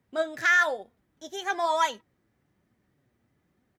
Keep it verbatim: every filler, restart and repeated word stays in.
มึงเข้าอีขี้ขโมย